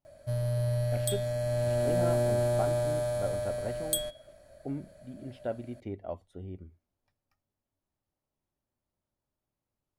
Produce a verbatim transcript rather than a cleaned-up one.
Er stützt Springer und Spanten bei Unterbrechung, um die Instabilität aufzuheben.